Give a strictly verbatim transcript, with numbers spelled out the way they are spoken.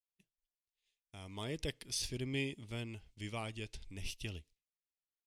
Majetek z firmy ven vyvádět nechtěli.